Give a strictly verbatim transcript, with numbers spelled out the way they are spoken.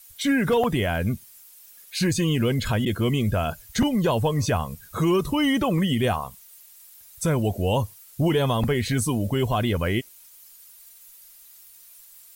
制高点，是新一轮产业革命的重要方向和推动力量。在我国，物联网被“十四五”规划列为